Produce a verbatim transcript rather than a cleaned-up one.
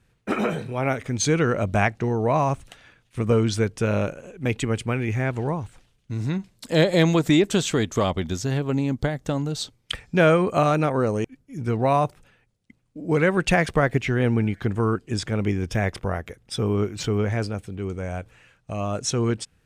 why not consider a backdoor Roth for those that uh, make too much money to have a Roth? Mm-hmm. And with the interest rate dropping, does it have any impact on this? No, uh, not really. The Roth, whatever tax bracket you're in when you convert is going to be the tax bracket. So, so it has nothing to do with that. Uh, so it's